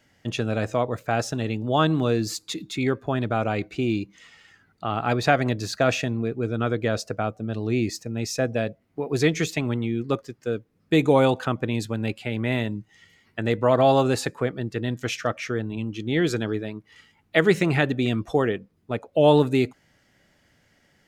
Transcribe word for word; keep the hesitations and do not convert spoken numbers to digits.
that I thought were fascinating. One was to, to your point about I P. Uh, I was having a discussion with, with another guest about the Middle East, and they said that what was interesting when you looked at the big oil companies when they came in and they brought all of this equipment and infrastructure and the engineers and everything, everything had to be imported. Like all of the